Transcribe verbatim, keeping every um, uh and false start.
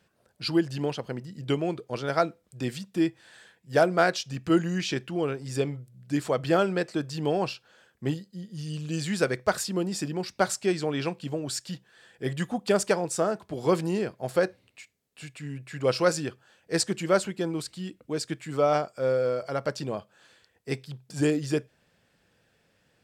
jouer le dimanche après-midi. Ils demandent en général d'éviter. Il y a le match, des peluches et tout. Ils aiment des fois bien le mettre le dimanche, mais ils, ils les usent avec parcimonie ces dimanches parce qu'ils ont les gens qui vont au ski. Et que du coup, quinze quarante-cinq, pour revenir, en fait, tu, tu, tu, tu dois choisir. Est-ce que tu vas ce week-end au ski ou est-ce que tu vas euh, à la patinoire ? Et qu'ils aient, ils aient